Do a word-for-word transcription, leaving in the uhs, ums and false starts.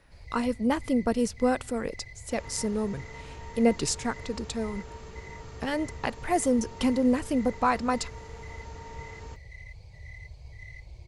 "I have nothing but his word for it," said Sir Norman, in a distracted tone, "and at present can do nothing but bide my time."